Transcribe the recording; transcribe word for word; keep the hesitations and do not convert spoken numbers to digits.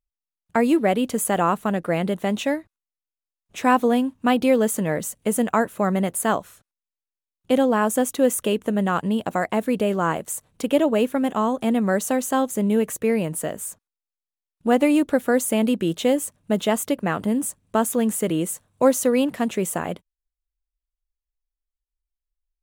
Are you ready to set off on a grand adventure? Traveling, my dear listeners, is an art form in itself. It allows us to escape the monotony of our everyday lives, to get away from it all and immerse ourselves in new experiences. Whether you prefer sandy beaches, majestic mountains, bustling cities, or serene countryside,